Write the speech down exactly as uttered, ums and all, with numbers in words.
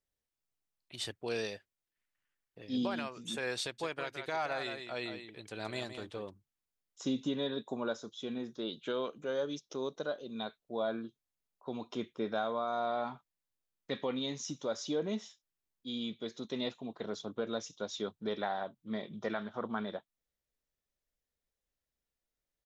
y se puede, eh, bueno, Y se, se se puede puede practicar, practicar, hay, hay, hay hay entrenamiento y entrenamiento y todo. sí tiene como las opciones de, yo, yo había visto otra en la cual como que te daba, te ponía en situaciones y pues tú tenías como que resolver la situación de la, me- de la mejor manera.